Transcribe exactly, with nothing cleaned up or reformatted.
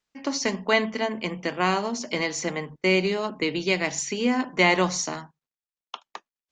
Estos se encuentran enterrados en el cementerio de Villa García de Arosa.